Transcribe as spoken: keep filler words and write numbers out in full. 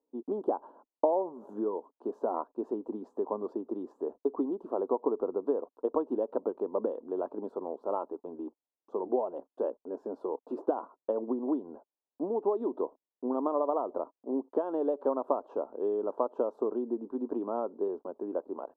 minchia, ovvio che sa che sei triste quando sei triste e quindi ti fa le coccole per davvero e poi ti lecca perché, vabbè, le lacrime sono salate, quindi sono buone, cioè, nel senso, ci sta, è un win-win. Un mutuo aiuto, una mano lava l'altra, un cane lecca una faccia e la faccia sorride di più di prima e smette di lacrimare.